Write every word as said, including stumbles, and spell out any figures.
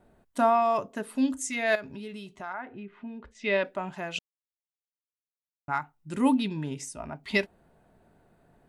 to te funkcje jelita i funkcje pęcherza na drugim miejscu, a na pierwszym